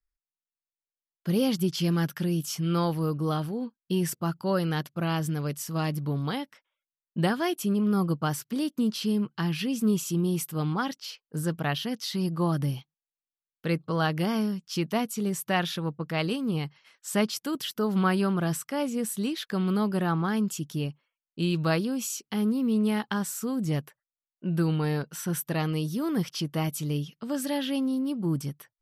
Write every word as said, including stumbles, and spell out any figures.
Прежде чем открыть новую главу и спокойно отпраздновать свадьбу Мэг, давайте немного посплетничаем о жизни семейства Марч за прошедшие годы. Предполагаю, читатели старшего поколения сочтут, что в моем рассказе слишком много романтики, и, боюсь, они меня осудят. Думаю, со стороны юных читателей возражений не будет.